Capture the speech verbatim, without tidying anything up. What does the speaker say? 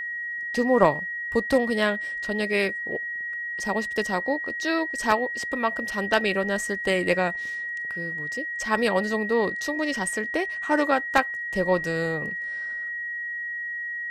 드물어. 보통 그냥 저녁에 자고 싶을 때 자고 쭉 자고 싶은 만큼 잔 다음에 일어났을 때 내가 그 뭐지? 잠이 어느 정도 충분히 잤을 때 하루가 딱 되거든.